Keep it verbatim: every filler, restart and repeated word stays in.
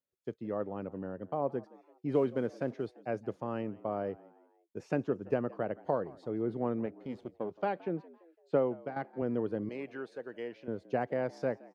fifty-yard line of American politics. He's always been a centrist as defined by the center of the Democratic Party. So he always wanted to make peace with both factions. So back when there was a major segregationist jackass sect